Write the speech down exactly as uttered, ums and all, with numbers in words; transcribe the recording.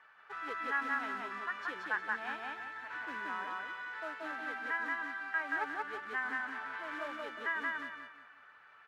Việt Nam ngày một phát triển mạnh mẽ, hãy cùng nói, tôi yêu Việt Nam, ai ngốc Việt Nam, hello Việt Nam.